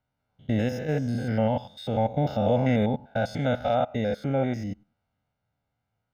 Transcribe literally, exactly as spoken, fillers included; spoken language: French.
Les espèces de ce genre se rencontrent à Bornéo, à Sumatra et à Sulawesi.